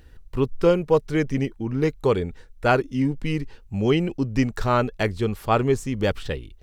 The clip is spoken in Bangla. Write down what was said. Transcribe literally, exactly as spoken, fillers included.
প্রত্যয়নপত্রে তিনি উল্লেখ করেন, তার ইউপির মঈন উদ্দিন খান একজন ফার্মেসি ব্যবসায়ী